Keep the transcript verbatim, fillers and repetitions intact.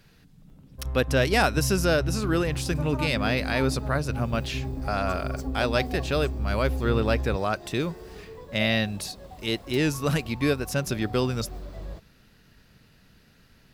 But uh, yeah, this is a this is a really interesting little game. I, I was surprised at how much uh, I liked it. Shelly, my wife, really liked it a lot too. And it is like you do have that sense of you're building this